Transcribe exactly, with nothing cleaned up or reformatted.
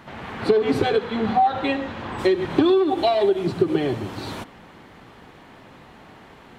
So he said, if you hearken and do all of these commandments,